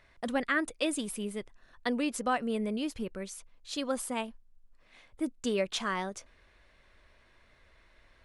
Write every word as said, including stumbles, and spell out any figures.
and when Aunt Izzy sees it and reads about me in the newspapers, she will say, "The dear child."